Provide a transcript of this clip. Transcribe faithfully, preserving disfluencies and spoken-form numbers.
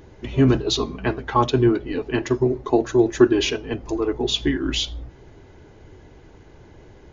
Humanism and the continuity of integral cultural tradition in political spheres.